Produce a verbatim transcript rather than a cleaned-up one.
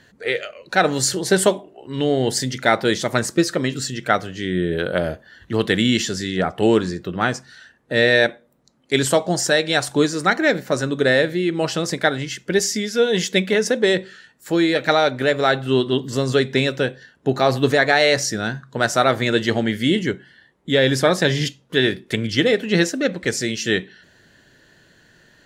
Cara, você só no sindicato, a gente tá falando especificamente do sindicato de, é, de roteiristas e atores e tudo mais, é, eles só conseguem as coisas na greve, fazendo greve e mostrando assim, cara, a gente precisa, a gente tem que receber. Foi aquela greve lá do, do, dos anos oitenta por causa do V H S, né? Começaram a venda de home video e aí eles falaram assim, a gente tem direito de receber, porque se a gente...